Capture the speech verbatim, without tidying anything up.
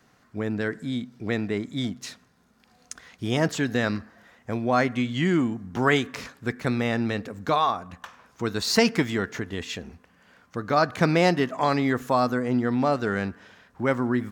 when they eat, when they eat. He answered them, "And why do you break the commandment of God for the sake of your tradition? For God commanded, honor your father and your mother, and whoever re-